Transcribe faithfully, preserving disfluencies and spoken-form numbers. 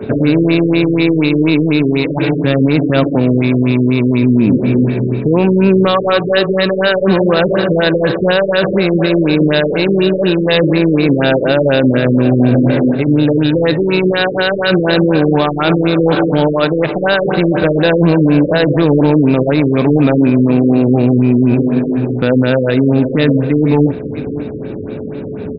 أحسن تقويم ثم رددناه أسفل سافلين إلا الذين آمنوا إلا الذين آمنوا وعملوا الصالحات فلهم أجر غير ممنون فما يكذبك